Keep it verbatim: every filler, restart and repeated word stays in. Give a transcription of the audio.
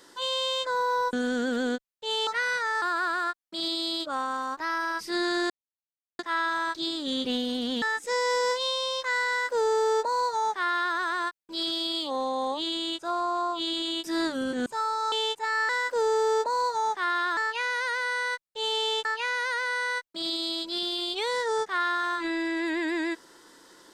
見渡す限り熱い雲が匂い沿いずそいざ雲がやいやみに浮かん